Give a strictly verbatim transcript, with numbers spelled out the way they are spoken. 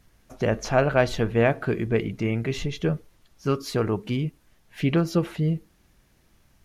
Der zahlreiche Werke über Ideengeschichte, Soziologie, Philosophie